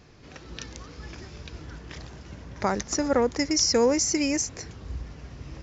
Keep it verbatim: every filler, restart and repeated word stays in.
пальцы в рот и веселый свист.